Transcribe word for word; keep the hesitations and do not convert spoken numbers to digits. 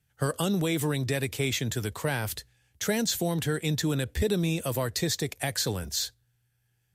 Her unwavering dedication to the craft transformed her into an epitome of artistic excellence.